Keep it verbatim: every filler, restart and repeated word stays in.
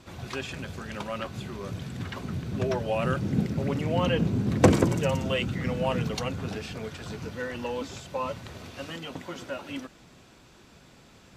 position if we're going to run up through a lower water. But when you want it down the lake, you're going to want it in the run position, which is at the very lowest spot, and then you'll push that lever.